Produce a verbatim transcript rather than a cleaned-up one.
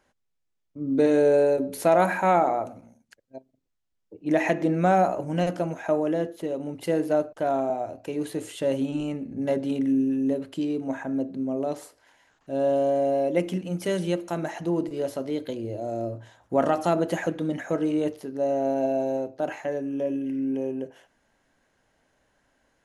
ب- بصراحة، إلى حد ما هناك محاولات ممتازة ك... كيوسف شاهين، نادي اللبكي، محمد ملص. آه، لكن الإنتاج يبقى محدود يا صديقي. آه، والرقابة تحد من حرية آه، طرح